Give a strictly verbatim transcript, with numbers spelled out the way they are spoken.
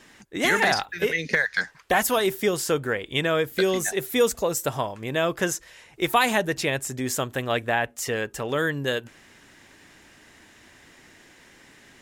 Yeah, you're basically the it, main character. That's why it feels so great. You know, it feels yeah. it feels close to home. You know, because if I had the chance to do something like that, to to learn the